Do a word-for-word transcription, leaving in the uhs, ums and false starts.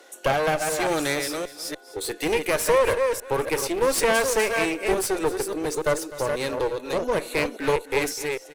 instalaciones pues se tiene que hacer, porque si no se hace, entonces lo que tú me estás poniendo como ejemplo es